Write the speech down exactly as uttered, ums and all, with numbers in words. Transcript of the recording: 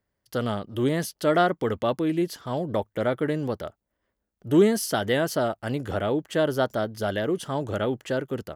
तना दुयेंस चडार पडपापयलींच हांव डॉक्टराकडेन वतां. दुयेंस सादें आसा आनी घरा उपचार जातात जाल्यारूच हांव घरा उपचार करतां